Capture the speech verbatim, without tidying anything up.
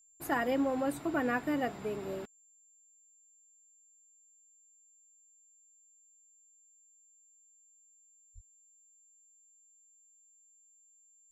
सारे मोमोज को बनाकर रख देंगे।